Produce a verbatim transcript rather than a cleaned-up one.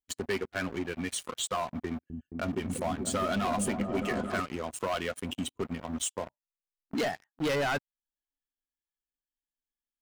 a bigger penalty than this for a start and been and been fine. So, and I think if we get a penalty on Friday, I think he's putting it on the spot. Yeah, yeah, yeah.